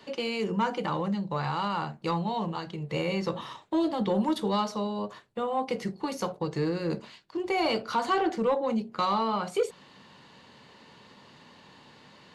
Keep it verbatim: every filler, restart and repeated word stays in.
이게 음악이 나오는 거야. 영어 음악인데. 그래서, 어, 나 너무 좋아서 이렇게 듣고 있었거든. 근데 가사를 들어보니까